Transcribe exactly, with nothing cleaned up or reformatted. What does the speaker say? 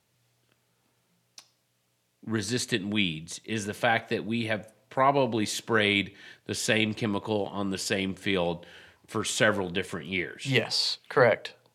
resistant weeds is the fact that we have probably sprayed the same chemical on the same field for several different years. Yes, correct.